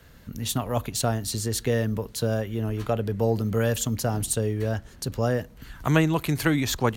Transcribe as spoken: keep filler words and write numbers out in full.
It's not rocket science, is this game, but uh, you know, you've got to be bold and brave sometimes to uh, to play it. I mean, looking through your squad,